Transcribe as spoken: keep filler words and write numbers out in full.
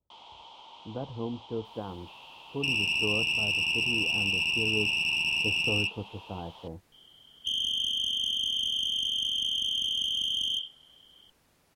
That home still stands, fully restored by the city and the Zurich Historical Society.